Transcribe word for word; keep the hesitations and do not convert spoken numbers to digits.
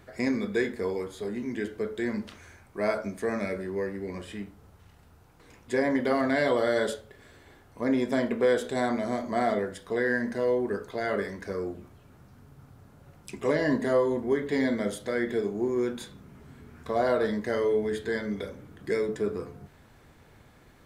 and the decoys, so you can just put them right in front of you where you want to shoot. Jamie Darnell asked, when do you think the best time to hunt mallards, clear and cold or cloudy and cold? Clear and cold, we tend to stay to the woods. Cloudy and cold, we tend to go to the